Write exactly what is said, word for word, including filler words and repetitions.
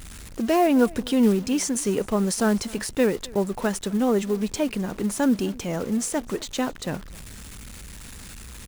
The bearing of pecuniary decency upon the scientific spirit or the quest of knowledge will be taken up in some detail in a separate chapter.